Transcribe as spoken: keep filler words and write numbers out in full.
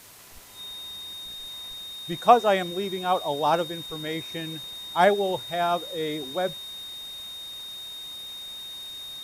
Because I am leaving out a lot of information, I will have a web